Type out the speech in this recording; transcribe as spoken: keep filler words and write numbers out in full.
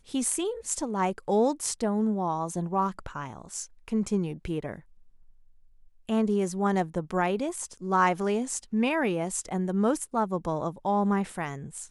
He seems to like old stone walls and rock piles, continued Peter. And he is one of the brightest, liveliest, merriest, and the most lovable of all my friends.